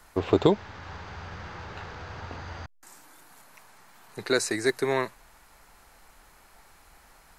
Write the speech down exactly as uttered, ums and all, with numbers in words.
Vos photos. Donc là c'est exactement